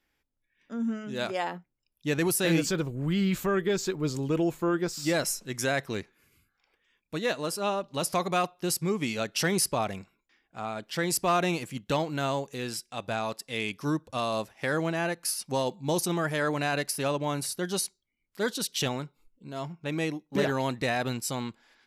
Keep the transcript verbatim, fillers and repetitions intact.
Mm-hmm. Yeah. Yeah. Yeah, they would say... And instead of wee Fergus, it was little Fergus. Yes, exactly. But yeah, let's uh let's talk about this movie, uh, Trainspotting. Uh, Trainspotting, if you don't know, is about a group of heroin addicts. Well, most of them are heroin addicts. The other ones, they're just they're just chilling. You know, they may later yeah. on dab in some